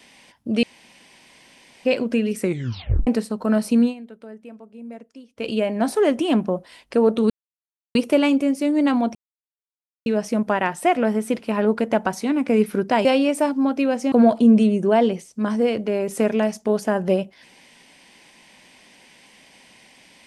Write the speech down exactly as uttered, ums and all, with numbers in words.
que utilices esos conocimientos, todo el tiempo que invertiste, y no solo el tiempo, que vos tuviste la intención y una motivación para hacerlo, es decir, que es algo que te apasiona, que disfrutáis. Y hay esas motivaciones como individuales, más de, de ser la esposa de...